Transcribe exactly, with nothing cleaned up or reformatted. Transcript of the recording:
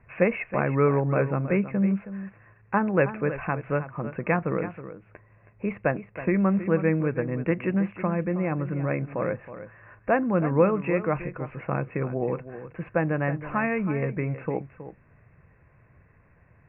fished by rural Mozambicans, and lived with Hadza hunter-gatherers. He spent two months living with an indigenous tribe in the Amazon rainforest, then won a Royal Geographical Society award to spend an entire year being taught